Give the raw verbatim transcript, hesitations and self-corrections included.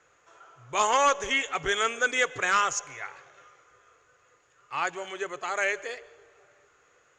बहुत ही अभिनंदनीय प्रयास किया है। आज वो मुझे बता रहे थे